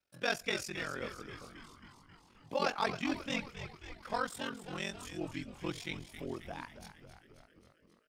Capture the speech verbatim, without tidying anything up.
best case scenario for the Colts. But I do think Carson Wentz will be pushing for that.